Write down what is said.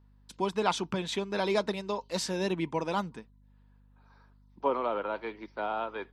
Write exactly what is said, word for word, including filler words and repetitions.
después de la suspensión de la Liga teniendo ese derbi por delante. Bueno, la verdad que quizá de